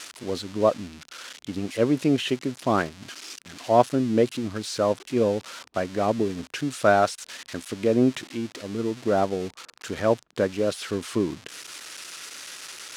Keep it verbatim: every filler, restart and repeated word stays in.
was a glutton, eating everything she could find, and often making herself ill by gobbling too fast and forgetting to eat a little gravel to help digest her food.